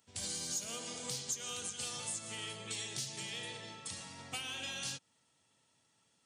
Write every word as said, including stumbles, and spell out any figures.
Son muchos los que mienten para